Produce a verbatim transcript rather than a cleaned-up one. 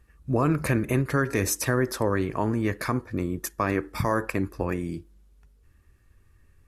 One can enter this territory only accompanied by a park employee.